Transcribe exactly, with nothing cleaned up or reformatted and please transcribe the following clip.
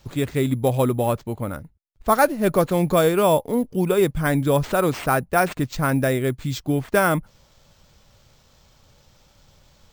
که خیلی باحال و باحات بکنن. فقط هکاتون کایرا اون قولای پنجاه سر و صد دست که چند دقیقه پیش گفتم